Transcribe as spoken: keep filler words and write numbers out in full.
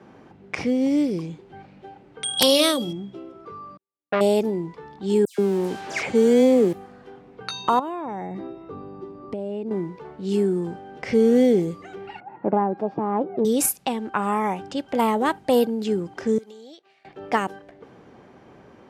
คือ am เป็น อยู่คือ are เป็นอยู่คือเราจะใช้ is am are ที่แปลว่าเป็นอยู่คือนี้กับ